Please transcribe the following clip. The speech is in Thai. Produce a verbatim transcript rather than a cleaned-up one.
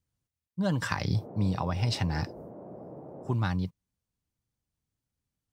เงื่อนไขมีเอาไว้ให้ชนะคุณมานิต